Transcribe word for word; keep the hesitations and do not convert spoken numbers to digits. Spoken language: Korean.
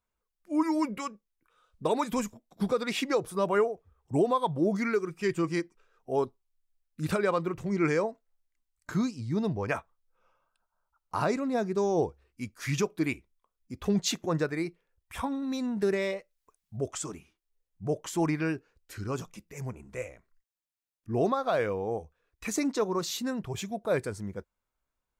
어유, 너 나머지 도시 국가들이 힘이 없으나 봐요. 로마가 뭐길래 그렇게 저기 어 이탈리아 반도를 통일을 해요? 그 이유는 뭐냐? 아이러니하게도 이 귀족들이, 이 통치권자들이 평민들의 목소리, 목소리를 들어줬기 때문인데, 로마가요 태생적으로 신흥 도시국가였지 않습니까?